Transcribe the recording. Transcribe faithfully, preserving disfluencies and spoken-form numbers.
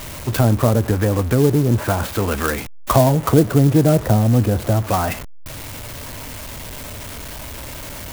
Full-time product availability and fast delivery. Call, click Grainger dot com or just stop by.